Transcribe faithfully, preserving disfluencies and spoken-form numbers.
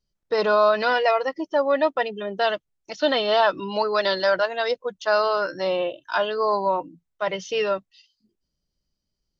Pero no, la verdad es que está bueno para implementar. Es una idea muy buena. La verdad que no había escuchado de algo parecido.